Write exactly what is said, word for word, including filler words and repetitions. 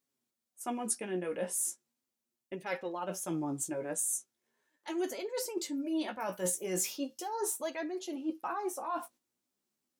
Someone's going to notice. In fact, a lot of someone's notice. And what's interesting to me about this is he does, like I mentioned, he buys off